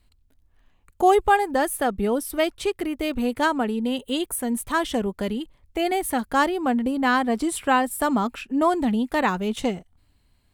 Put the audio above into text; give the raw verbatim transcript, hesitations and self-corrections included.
કોઈ પણ દસ સભ્યો સ્વૈચ્છિક રીતે ભેગા મળીને એક સંસ્થા શરૂ કરી તેને સહકારી મંડળીના રજિસ્ટ્રાર સમક્ષ નોંધણી કરાવે છે.